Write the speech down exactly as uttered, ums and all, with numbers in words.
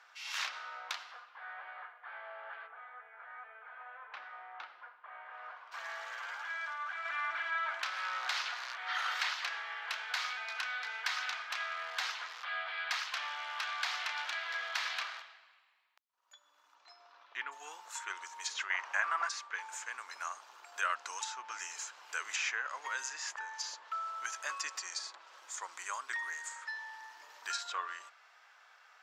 In a world filled with mystery and unexplained phenomena, there are those who believe that we share our existence with entities from beyond the grave. This story